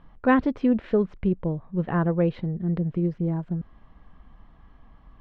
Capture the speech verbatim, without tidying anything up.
Gratitude fills people with adoration and enthusiasm.